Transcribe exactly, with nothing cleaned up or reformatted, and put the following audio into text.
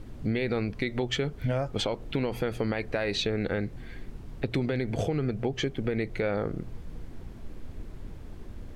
meer dan kickboksen. Ja. Was al, toen al fan van Mike Tyson. En, en toen ben ik begonnen met boksen. Toen ben ik... Uh,